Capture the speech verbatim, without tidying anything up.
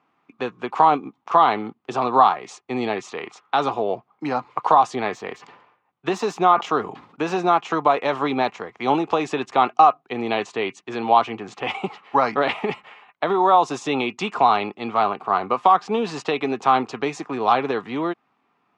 the, the crime crime is on the rise in the United States as a whole, yeah, across the United States. This is not true. This is not true by every metric. The only place that it's gone up in the United States is in Washington State. Right. Right. Everywhere else is seeing a decline in violent crime. But Fox News has taken the time to basically lie to their viewers